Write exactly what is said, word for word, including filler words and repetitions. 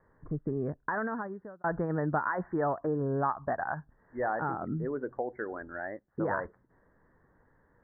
to see. I don't know how you feel about Damon, but I feel a lot better. Yeah, I think um, it was a culture win, right? So yeah. like